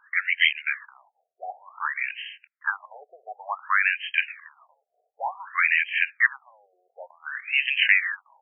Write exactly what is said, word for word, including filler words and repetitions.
Finance.